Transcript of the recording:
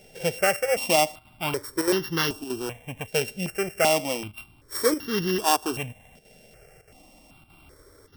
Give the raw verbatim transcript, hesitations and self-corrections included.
Professional chef and experienced knife user who prefers Eastern-style blades. Shin Fuji offers